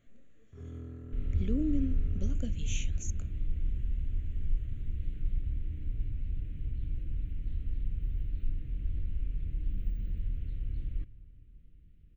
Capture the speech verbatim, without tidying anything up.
Люмен, Благовещенск.